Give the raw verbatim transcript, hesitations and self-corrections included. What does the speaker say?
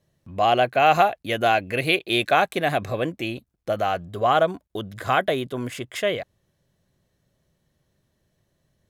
बालकाः यदा गृहे एकाकिनः भवन्ति तदा द्वारम् उद्घाटयितुं शिक्षय।